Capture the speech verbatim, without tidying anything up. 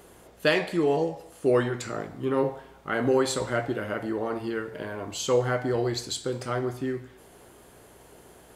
Thank you all for your time. You know, I am always so happy to have you on here, and I'm so happy always to spend time with you.